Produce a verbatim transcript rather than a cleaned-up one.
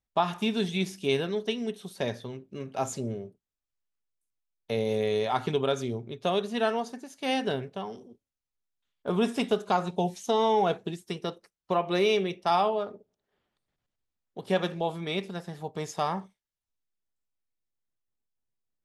partidos de esquerda não têm muito sucesso, não- não- assim, é, aqui no Brasil. Então eles viraram uma centro-esquerda. Então, é por isso que tem tanto caso de corrupção, é por isso que tem tanto problema e tal. é- O quebra de movimento, né, se a gente for pensar.